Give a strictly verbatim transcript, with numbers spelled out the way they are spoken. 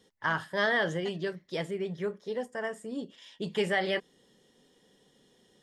Ajá, así, yo, así de yo quiero estar así. Y que salían